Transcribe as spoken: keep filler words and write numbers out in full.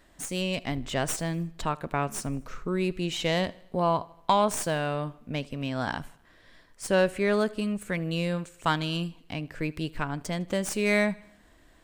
Cassie and Justin talk about some creepy shit while also making me laugh. So if you're looking for new, funny, and creepy content this year,